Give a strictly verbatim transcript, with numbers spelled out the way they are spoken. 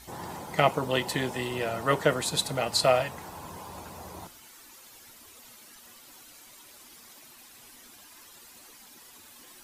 comparably to the uh, row cover system outside.